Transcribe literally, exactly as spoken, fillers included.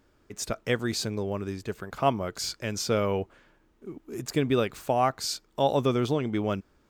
it's to every single one of these different comics. And so it's going to be like Fox, although there's only going to be one